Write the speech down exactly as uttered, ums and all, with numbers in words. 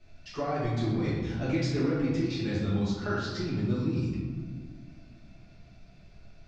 striving to win against their reputation as the most cursed team in the league.